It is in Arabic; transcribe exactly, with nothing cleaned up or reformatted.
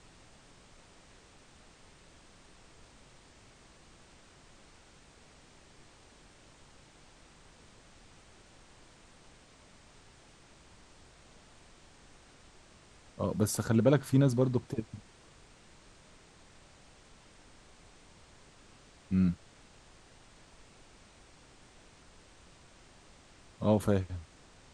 اه بس خلي بالك في ناس برضو بت... امم. اه فاهم.